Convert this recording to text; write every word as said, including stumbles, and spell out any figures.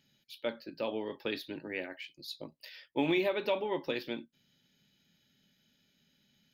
respect to double replacement reactions. So when we have a double replacement,